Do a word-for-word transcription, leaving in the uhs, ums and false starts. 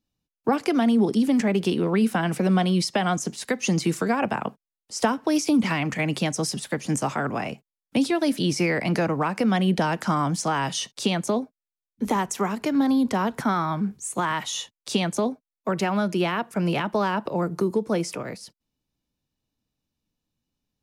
Rocket Money will even try to get you a refund for the money you spent on subscriptions you forgot about. Stop wasting time trying to cancel subscriptions the hard way. Make your life easier and go to rocketmoney.com slash cancel. That's rocketmoney.com slash cancel or download the app from the Apple app or Google Play stores.